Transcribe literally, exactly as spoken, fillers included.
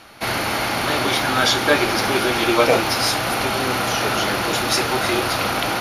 Мы обычно наши таргеты используем элеваторы после всех